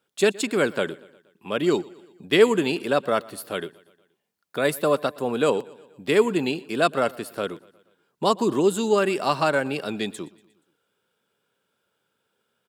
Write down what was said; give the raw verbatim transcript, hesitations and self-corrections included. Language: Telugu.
చర్చికి వెళ్తాడు మరియు దేవుడిని ఇలా ప్రార్థిస్తాడు. క్రైస్తవ తత్వములో దేవుడిని ఇలా ప్రార్థిస్తారు: మాకు రోజువారీ ఆహారాన్ని అందించు.